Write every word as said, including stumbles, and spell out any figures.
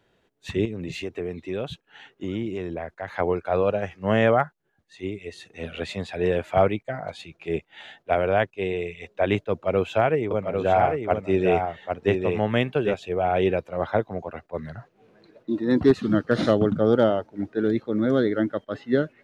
¿sí? Un diecisiete veintidós, y eh, la caja volcadora es nueva, ¿sí? Es, es recién salida de fábrica, así que la verdad que está listo para usar, y bueno, para ya usar, y a partir, bueno, ya, de, a partir de estos de, momentos ya de, se va a ir a trabajar como corresponde, ¿no? Intendente, es una caja volcadora, como usted lo dijo, nueva, de gran capacidad.